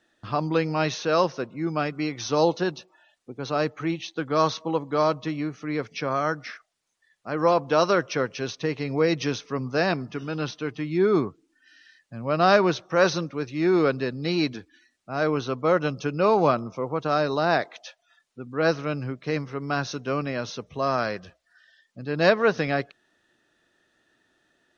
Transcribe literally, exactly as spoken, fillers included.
humbling myself that you might be exalted, because I preached the gospel of God to you free of charge. I robbed other churches, taking wages from them to minister to you. And when I was present with you and in need, I was a burden to no one, for what I lacked, the brethren who came from Macedonia supplied. And in everything I